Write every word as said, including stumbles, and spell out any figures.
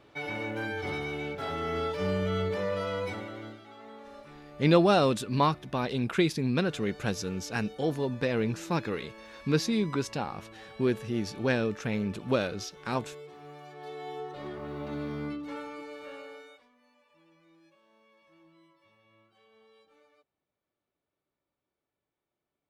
In a world marked by increasing military presence and overbearing thuggery, Monsieur Gustave, with his well-trained words, out